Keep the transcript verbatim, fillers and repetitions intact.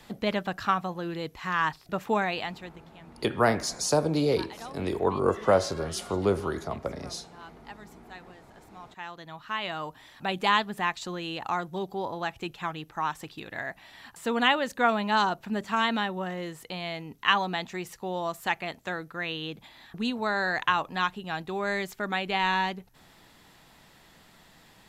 a bit of a convoluted path before I entered the campaign. It ranks seventy-eighth in the order of precedence for livery companies. Ever since I was a small child in Ohio, my dad was actually our local elected county prosecutor. So when I was growing up, from the time I was in elementary school, second, third grade, we were out knocking on doors for my dad.